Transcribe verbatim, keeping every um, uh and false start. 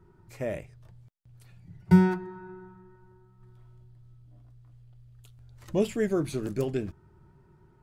K. Most reverbs that are built in